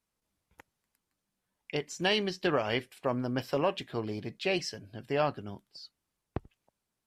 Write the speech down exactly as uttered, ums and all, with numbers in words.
Its name is derived from the mythological leader Jason of the Argonauts.